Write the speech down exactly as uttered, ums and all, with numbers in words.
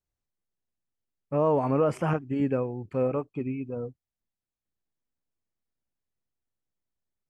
اه، وعملوا اسلحه جديده وطيارات جديده.